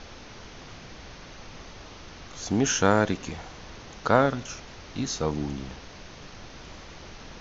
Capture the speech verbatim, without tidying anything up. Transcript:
смешарики карыч и совунья.